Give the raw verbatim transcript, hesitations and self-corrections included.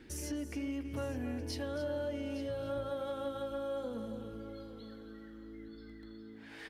इसकी परछाइयाँ